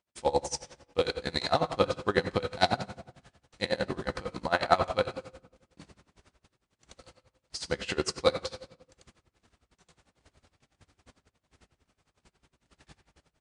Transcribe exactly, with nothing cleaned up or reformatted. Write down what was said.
false. But in the output, we're going to put add, and we're going to put my output just to make sure it's clicked.